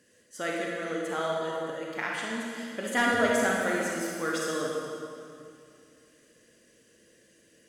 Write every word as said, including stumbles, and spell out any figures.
So I couldn't really tell with the captions, but it sounded like some phrases were still